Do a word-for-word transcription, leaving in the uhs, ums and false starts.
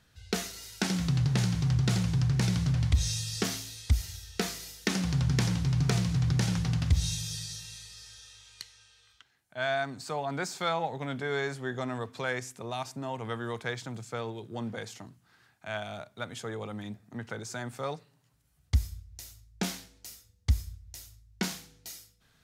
Um, so on this fill, what we're going to do is we're going to replace the last note of every rotation of the fill with one bass drum. Uh, let me show you what I mean. Let me play the same fill.